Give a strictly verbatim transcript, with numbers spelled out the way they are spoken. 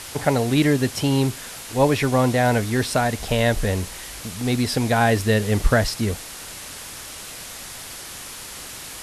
kind of leader of the team. What was your rundown of your side of camp and maybe some guys that impressed you?